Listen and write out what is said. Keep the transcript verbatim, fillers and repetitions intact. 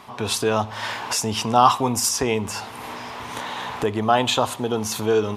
bist, der es nicht nach uns sehnt, der Gemeinschaft mit uns will. Und